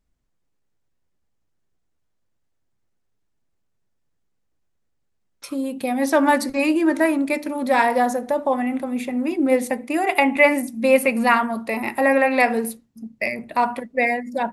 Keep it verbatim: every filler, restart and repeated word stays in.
ठीक है, मैं समझ गई कि मतलब इनके थ्रू जाया जा सकता है, परमानेंट कमीशन भी मिल सकती है, और एंट्रेंस बेस एग्जाम होते हैं अलग अलग लेवल्स होते हैं आफ्टर ट्वेल्थ।